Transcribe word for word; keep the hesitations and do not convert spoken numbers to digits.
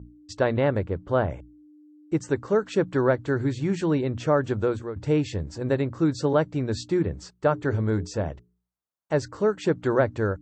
dynamic at play. It's the clerkship director who's usually in charge of those rotations, and that includes selecting the students, Doctor Hamoud said. As clerkship director,